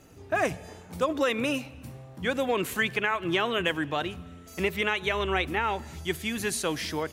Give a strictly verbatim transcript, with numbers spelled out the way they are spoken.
Hey, don't blame me. You're the one freaking out and yelling at everybody. And if you're not yelling right now, your fuse is so short,